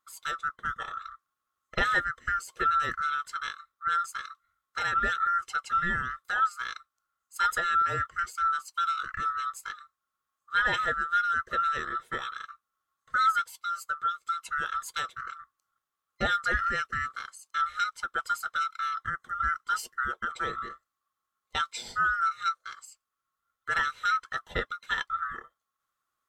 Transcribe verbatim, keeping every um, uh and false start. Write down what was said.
scheduled programming. I have a pre-spinning at meeting today, Wednesday, that I might move to tomorrow, Thursday, since I am not posting this video on Wednesday. Then I have a video coming out on Friday. Please excuse the brief detour in scheduling. I don't yet read this and hate to participate in or promote discord or drama. I truly hate this, but I hate a copycat rule.